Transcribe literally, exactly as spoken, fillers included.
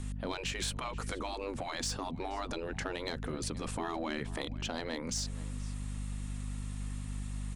and when she spoke, the golden voice held more than returning echoes of the faraway, faint chimings.